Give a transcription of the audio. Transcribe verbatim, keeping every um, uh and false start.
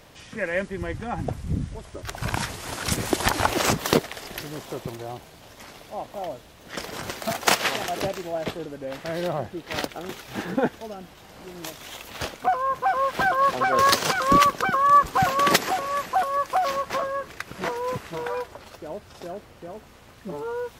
Shit, I emptied my gun. What the? Let me set them down. Oh, fellas. Yeah, let that be the last word of the day. I know. Too far. Hold on. Stealth, stealth, stealth.